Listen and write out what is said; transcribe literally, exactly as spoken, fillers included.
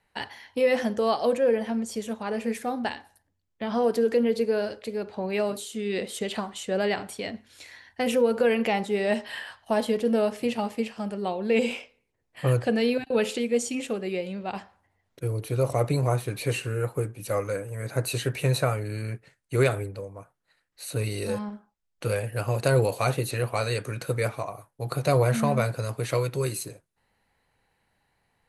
因为很多欧洲人他们其实滑的是双板，然后我就跟着这个这个朋友去雪场学了两天，但是我个人感觉滑雪真的非常非常的劳累，呃，可能因为我是一个新手的原因吧。对，我觉得滑冰滑雪确实会比较累，因为它其实偏向于有氧运动嘛，所以啊，对。然后，但是我滑雪其实滑的也不是特别好啊，我可但我玩双板嗯。可能会稍微多一些。